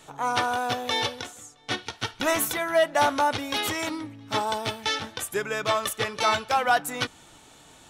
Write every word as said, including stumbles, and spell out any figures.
eyes. Place your rhythm a beating heart. Stable bounce can conquer a thing.